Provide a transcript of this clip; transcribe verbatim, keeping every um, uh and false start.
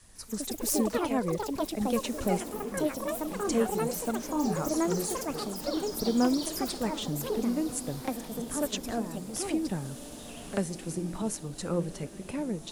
Was to pursue the carrier and get you placed taken to some farmhouse. But a moment's reflection convinced them such a plan was futile, as it was impossible to overtake the carriage.